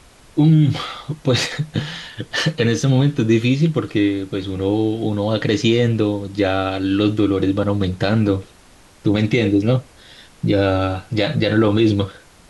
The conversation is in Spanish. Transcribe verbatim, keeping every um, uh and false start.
Um, pues en este momento es difícil porque pues uno, uno va creciendo, ya los dolores van aumentando. ¿Tú me entiendes, no? Ya, ya, ya no es lo mismo.